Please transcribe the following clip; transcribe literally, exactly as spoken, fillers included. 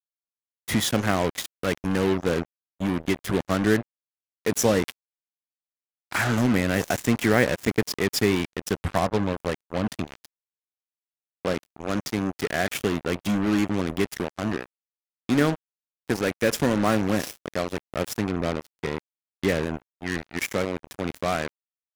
to somehow like know that you would get to a hundred, it's like, I don't know, man. I, I think you're right. I think it's it's a it's a problem of like wanting, like wanting to actually like. Do you really even want to get to a hundred? You know, because like that's where my mind went. Like I was like I was thinking about it. Okay, yeah. Then you're you're struggling with twenty-five.